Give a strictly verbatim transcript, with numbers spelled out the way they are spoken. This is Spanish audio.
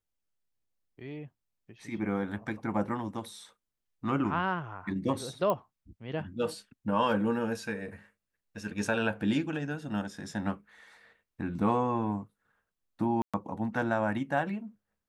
Sí, sí, sí, Sí, sí, pero lo el conozco. espectro Patronus dos, no el uno, Ah, el el, el dos. dos, El mira. dos. No, el uno ese es el que sale en las películas y todo eso, no, ese, ese no. El dos, tú ap- apuntas la varita a alguien